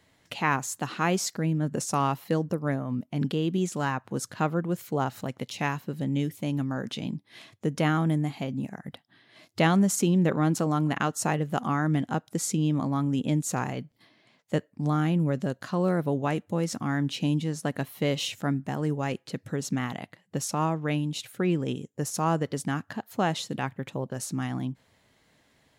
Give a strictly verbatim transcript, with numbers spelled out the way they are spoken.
cast, the high scream of the saw filled the room, and Gaby's lap was covered with fluff like the chaff of a new thing emerging, the down in the head yard. Down the seam that runs along the outside of the arm and up the seam along the inside, that line where the color of a white boy's arm changes like a fish from belly white to prismatic. The saw ranged freely, the saw that does not cut flesh, the doctor told us, smiling.